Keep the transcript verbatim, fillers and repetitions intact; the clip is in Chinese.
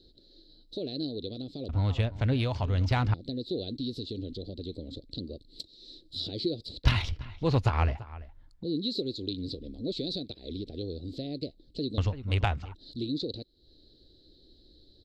后来呢，我就帮他发了朋友圈，反正也有好多人加他。但是做完第一次宣传之后，他就跟我说：“腾哥，还是要做代理。”我说咋了？我说你说的做零售的嘛，我宣传代理大家会很反感。他就跟我说没办法，零售他。